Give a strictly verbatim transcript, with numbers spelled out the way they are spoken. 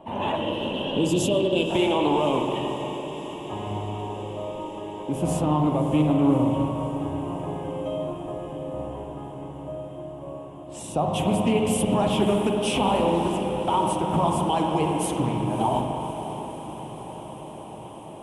It was a song about being on the road. It's a song about being on the road. Such was the expression of the child as he bounced across my windscreen and all.